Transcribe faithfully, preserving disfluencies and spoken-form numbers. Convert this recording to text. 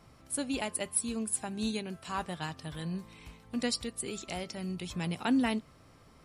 Sowie als Erziehungs-, Familien- und Paarberaterin unterstütze ich Eltern durch meine Online-